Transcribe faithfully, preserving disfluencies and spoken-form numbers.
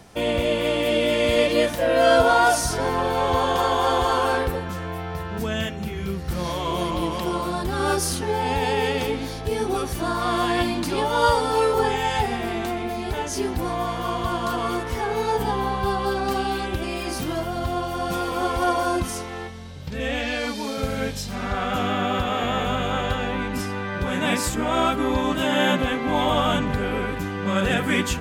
Struggled and I wondered, but every